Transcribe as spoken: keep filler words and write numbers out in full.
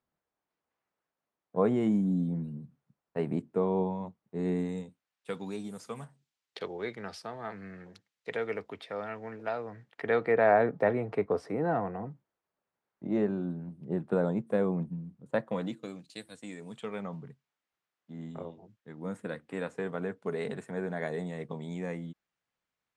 Oye, ¿y has visto eh, Shokugeki no Soma? Shokugeki no Soma, mm, creo que lo he escuchado en algún lado. Creo que era al- de alguien que cocina, ¿o no? Y el, el protagonista es un, o sea, es como el hijo de un chef así de mucho renombre. Y O- el weón se la quiere hacer valer por él, se mete en una academia de comida y